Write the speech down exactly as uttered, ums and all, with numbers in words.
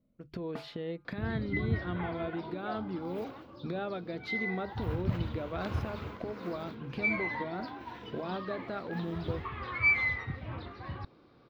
Ebitookye kandi amababi gabyo gaba gakiri mato nigabaasa kukorwa nk'emboga wagata omu mboga.